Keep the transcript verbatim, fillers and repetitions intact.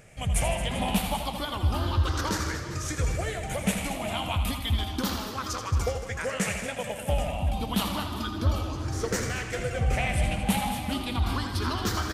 I'm a talking motherfucker, better roll out the carpet. See the way I'm coming through and how I kick in the door. Watch how I coffee grind like never before. The way I rap on the door, so immaculate and passionate. Speaking, I'm preaching.